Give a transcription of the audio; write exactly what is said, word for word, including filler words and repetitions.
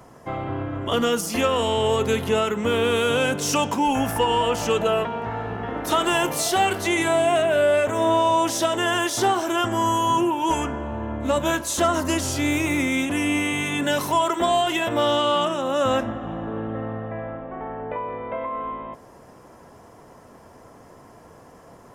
من از یاد گرمت شکوفا شدم، تنت شرجیه روشن شهرمون، لبت شهد شیرین خرمای من.